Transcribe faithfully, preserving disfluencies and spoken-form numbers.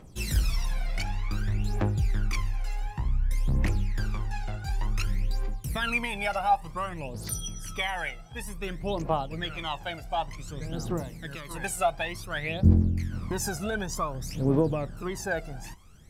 Finally meeting the other half of Bro In-Laws. Scary. This is the important part. We're making our famous barbecue sauce. That's now. right. Okay, That's so right. this is our base right here. This is lemon sauce. And we go about three seconds.